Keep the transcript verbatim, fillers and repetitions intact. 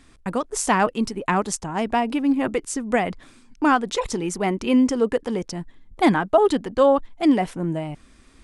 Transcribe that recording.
I got the sow into the outer sty by giving her bits of bread, while the Jutterlys went in to look at the litter. Then I bolted the door and left them there.